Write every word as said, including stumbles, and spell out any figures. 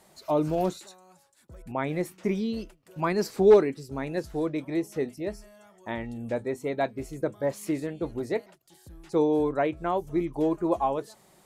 It's almost minus three, minus four. It is minus four degrees Celsius, and they say that this is the best season to visit. So right now we'll go to our